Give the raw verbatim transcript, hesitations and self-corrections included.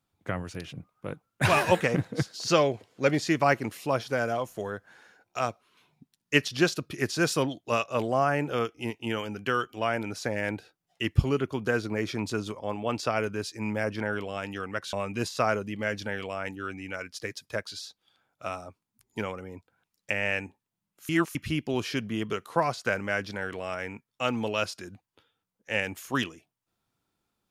conversation. But well, okay. So let me see if I can flush that out for you. Uh, it's just a it's just a a line, uh, you know, in the dirt, line in the sand. A political designation says on one side of this imaginary line, you're in Mexico. On this side of the imaginary line, you're in the United States of Texas. Uh, you know what I mean? And fearful people should be able to cross that imaginary line unmolested and freely.